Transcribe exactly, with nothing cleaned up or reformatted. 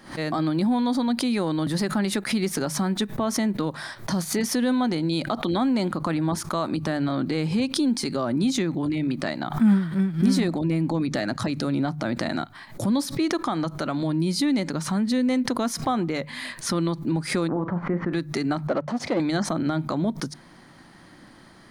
あの日本のその企業の女性管理職比率が さんじゅっパーセント 達成するまでにあと何年かかりますかみたいなので、平均値がにじゅうごねんみたいな、うんうんうん、にじゅうごねんごみたいな回答になったみたいな。このスピード感だったらもうにじゅうねんとかさんじゅうねんとかスパンでその目標を達成するってなったら、確かに皆さんなんかもっと